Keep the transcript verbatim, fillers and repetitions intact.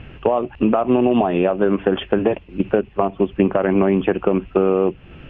actual, dar nu numai, avem fel și fel de activități, v-am spus, prin care noi încercăm să